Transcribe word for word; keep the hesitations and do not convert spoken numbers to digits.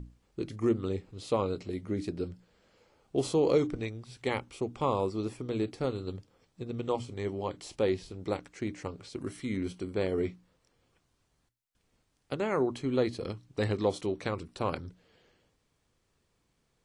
that grimly and silently greeted them, or saw openings, gaps, or paths with a familiar turn in them, in the monotony of white space and black tree trunks that refused to vary. An hour or two later, they had lost all count of time,